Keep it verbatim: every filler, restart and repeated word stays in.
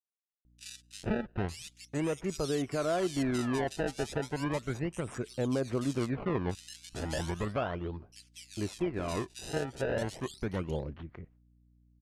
Una tipa dei Caraibi mi ha tolto centomila pesicas e mezzo litro di fumo. È meglio del Valium. Le spiegò senza essere pedagogiche.